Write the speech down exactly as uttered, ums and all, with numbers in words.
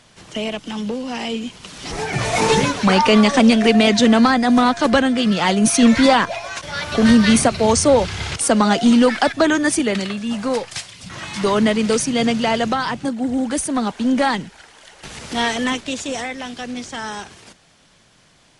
Sa hirap ng buhay. May kanya-kanyang remedyo naman ang mga kabarangay ni Aling Cynthia. Kung hindi sa poso, sa mga ilog at balon na sila naliligo. Doon na rin daw sila naglalaba at naguhugas sa mga pinggan. Na, Naki-C R lang kami sa